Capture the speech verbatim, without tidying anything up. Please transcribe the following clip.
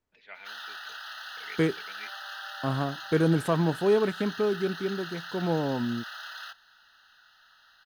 Te bajan un susto. Pe Ajá, pero en el Phasmophobia, por ejemplo, yo entiendo que es como